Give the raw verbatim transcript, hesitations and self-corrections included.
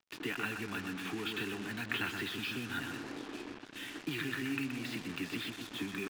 der allgemeinen Vorstellung einer klassischen Schönheit. Ihre regelmäßigen Gesichtszüge